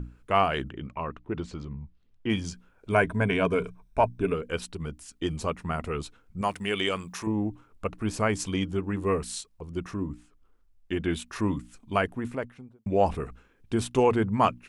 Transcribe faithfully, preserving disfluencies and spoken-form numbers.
guide in art criticism, is, like many other popular estimates in such matters, not merely untrue, but precisely the reverse of the truth. It is truth, like reflections in water, distorted much